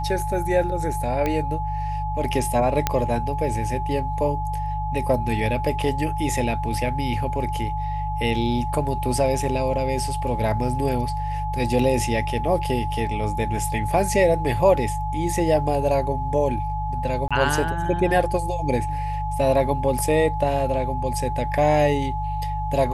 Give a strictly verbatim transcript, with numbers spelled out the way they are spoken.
estos días los estaba viendo porque estaba recordando pues ese tiempo de cuando yo era pequeño y se la puse a mi hijo porque él, como tú sabes, él ahora ve esos programas nuevos. Entonces yo le decía que no, que, que los de nuestra infancia eran mejores y se llama Dragon Ball. Dragon Ball Z, es que tiene Ah, hartos nombres. Está Dragon Ball Z, Dragon Ball Z Kai, Dragon